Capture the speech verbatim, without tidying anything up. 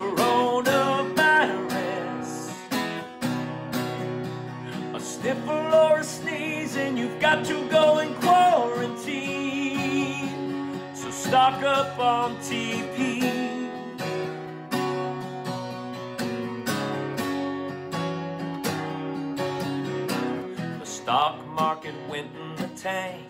coronavirus. A sniffle or a sneeze and you've got to go in quarantine. So stock up on T P. The stock market went in the tank.